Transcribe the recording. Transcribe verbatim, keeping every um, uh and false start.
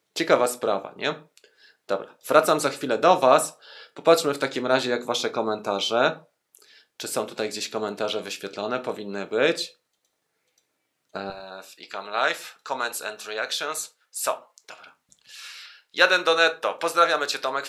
Ciekawa sprawa, nie? Dobra, wracam za chwilę do Was. Popatrzmy w takim razie, jak Wasze komentarze. Czy są tutaj gdzieś komentarze wyświetlone? Powinny być. Eee, w iCam Live. Comments and reactions. Są. Dobra. Jadę do netto. Pozdrawiamy Cię, Tomek.